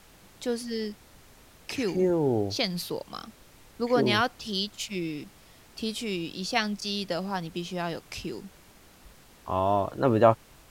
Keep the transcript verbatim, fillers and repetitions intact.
就是 Q, Q 线索嘛。如果你要提取提取一项记忆的话，你必须要有 Q。哦，那不叫